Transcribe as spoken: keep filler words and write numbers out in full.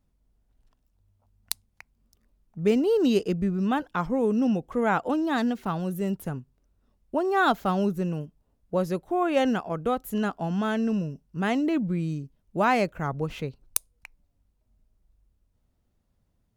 Benin yɛ abibiman ahorow no mu kor a onyaa ne fahodzi ntsɛm. Wonyaa fahodzi no, wɔdze koroyɛ na ɔdɔ tsenaa ɔman no mu ma ndɛ ber yi wɔayɛ krabɔhwɛ.